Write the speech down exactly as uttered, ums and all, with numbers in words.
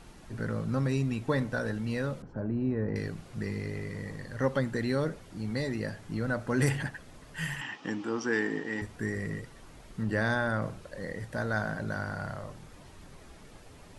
pero no me di ni cuenta del miedo. Salí de, de ropa interior y media y una polera. Entonces, este, ya eh, está la, la